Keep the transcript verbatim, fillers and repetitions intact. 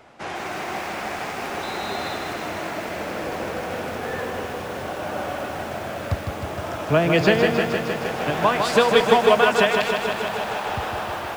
Playing it in. It might still be problematic.